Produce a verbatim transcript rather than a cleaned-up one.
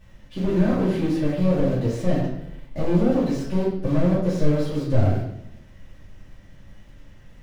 She would not refuse her hand on the descent, and he would have escaped the moment the service was done.